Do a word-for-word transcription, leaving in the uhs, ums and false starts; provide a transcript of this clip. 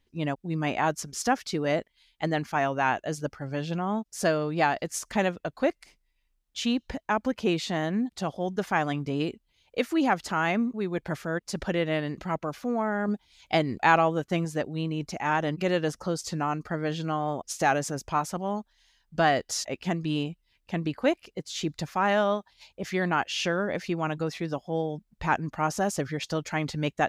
you know, we might add some stuff to it and then file that as the provisional. So yeah, it's kind of a quick, cheap application to hold the filing date. If we have time, we would prefer to put it in proper form and add all the things that we need to add and get it as close to non-provisional status as possible. But it can be can be quick. It's cheap to file. If you're not sure if you want to go through the whole patent process, if you're still trying to make that